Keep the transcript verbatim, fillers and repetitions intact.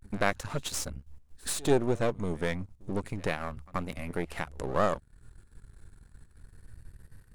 back to Hutchison, who stood without moving, looking down on the angry cat below.